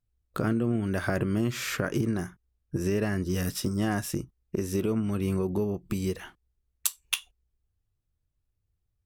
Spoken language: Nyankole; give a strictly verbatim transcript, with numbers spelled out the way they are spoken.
kandi omunda harimu eshusha ina z'erangi ya kinyaatsi eziri omu muringo gw'obupiira.